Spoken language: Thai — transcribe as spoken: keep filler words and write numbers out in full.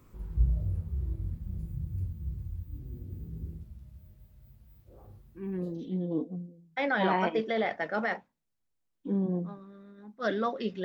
อืมอืมอืมไม่หน่อยใช่หรอกก็ติดเลยแหละแต่ก็แบบอืมอ๋อเปิดโลกอีก